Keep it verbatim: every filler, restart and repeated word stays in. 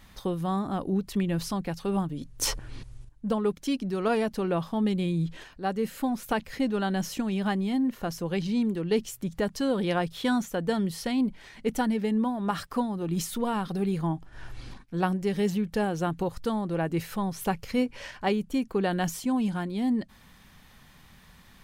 quatre-vingts à août mille neuf cent quatre-vingt-huit. Dans l'optique de l'ayatollah Khomeini, la défense sacrée de la nation iranienne face au régime de l'ex-dictateur irakien Saddam Hussein est un événement marquant de l'histoire de l'Iran. L'un des résultats importants de la défense sacrée a été que la nation iranienne